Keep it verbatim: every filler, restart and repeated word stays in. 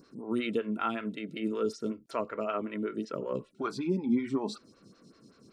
read an I M D B list and talk about how many movies I love. Was he in Usual